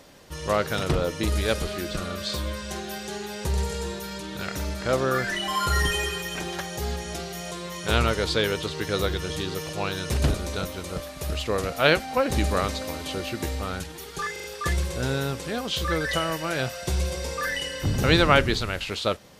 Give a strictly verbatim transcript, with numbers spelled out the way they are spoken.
Rod kind of uh, beat me up a few times. Alright, recover. And I'm not going to save it just because I can just use a coin in, in the dungeon to restore it. I have quite a few bronze coins, so it should be fine. Uh, yeah, let's just go to the Tower of Maya. I mean, there might be some extra stuff